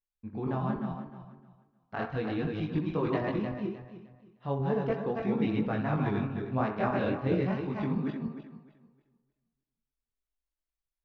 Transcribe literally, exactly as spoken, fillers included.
Của nó. Tại thời điểm khi chúng tôi đã biết, hầu hết các cổ phiếu điện và năng lượng, ngoài các lợi thế khác của chúng,